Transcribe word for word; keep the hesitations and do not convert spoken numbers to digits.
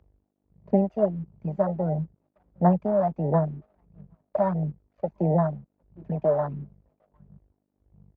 twentieth December nineteen ninety-one, ten fifty-one twenty-one.